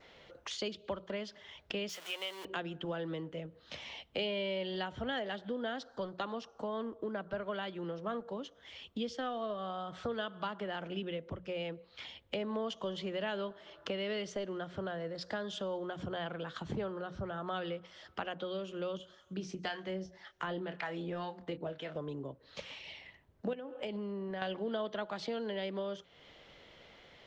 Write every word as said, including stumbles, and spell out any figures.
seis por tres que se tienen habitualmente. En la zona de las dunas contamos con una pérgola y unos bancos, y esa zona va a quedar libre porque hemos considerado que debe de ser una zona de descanso, una zona de relajación, una zona amable para todos los visitantes al mercadillo de cualquier domingo. Bueno, en alguna otra ocasión hemos